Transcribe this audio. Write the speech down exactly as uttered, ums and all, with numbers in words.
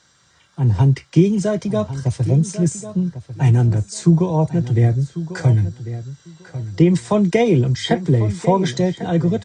anhand gegenseitiger Präferenzlisten einander zugeordnet werden können. Dem von Gale und Shapley vorgestellten Algorithmus